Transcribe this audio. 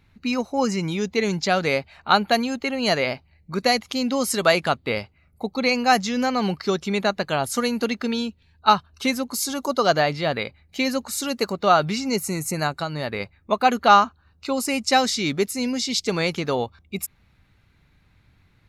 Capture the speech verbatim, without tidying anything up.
ピーオー 法人に言うてるんちゃうで、あんたに言うてるんやで。具体的にどうすればいいかって。国連がじゅうなな目標を決めたったから、それに取り組み、あ、継続することが大事やで。継続するってことはビジネスにせなあかんのやで。わかるか？強制ちゃうし、別に無視してもええけど、いつ